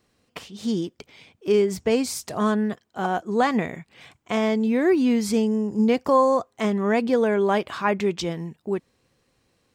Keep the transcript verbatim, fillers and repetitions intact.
heat is based on uh, Lener, and you're using nickel and regular light hydrogen, which